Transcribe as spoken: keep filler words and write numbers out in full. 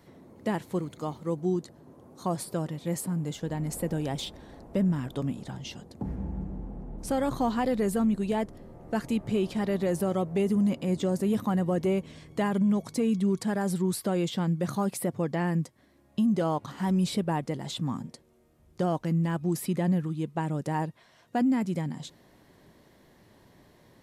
در فرودگاه رو بود خواستار رسانده شدن صدایش به مردم ایران شد. سارا خواهر رضا میگوید وقتی پیکر رضا را بدون اجازه خانواده در نقطه‌ای دورتر از روستایشان به خاک سپردند، این داغ همیشه بر دلش ماند. داغ نبوسیدن روی برادر و ندیدنش.